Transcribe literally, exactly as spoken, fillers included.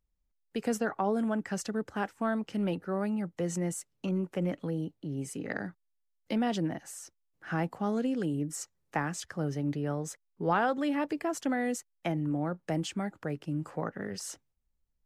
because their all-in-one customer platform can make growing your business infinitely easier. Imagine this: high-quality leads, fast closing deals, wildly happy customers, and more benchmark-breaking quarters.